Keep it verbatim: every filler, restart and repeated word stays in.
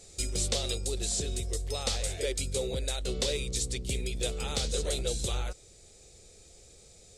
He responded with a silly reply. Baby going out the way just to give me the odds. There ain't no lie.